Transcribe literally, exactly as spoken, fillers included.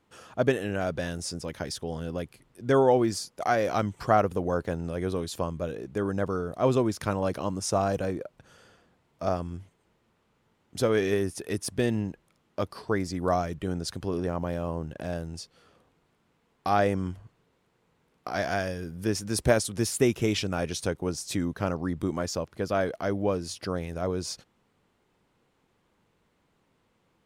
I've been in and out of bands since like high school, and it, like there were always I I'm proud of the work, and like it was always fun, but it, there were never I was always kind of like on the side. I um so it's it's been a crazy ride doing this completely on my own, and I'm I, I this this past this staycation that I just took was to kind of reboot myself, because I I was drained. I was